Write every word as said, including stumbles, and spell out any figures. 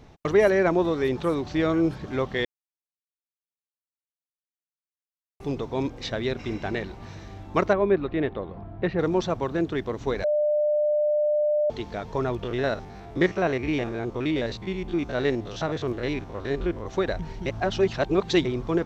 Os voy a leer a modo de introducción lo que punto com Xavier Pintanel. Marta Gómez lo tiene todo. Es hermosa por dentro y por fuera. Con autoridad. Mezcla alegría, melancolía, espíritu y talento. Sabe sonreír por dentro y por fuera. A su hija no se le impone